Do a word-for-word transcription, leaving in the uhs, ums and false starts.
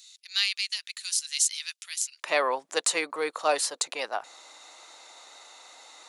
It may be that because of this ever-present peril, the two grew closer together.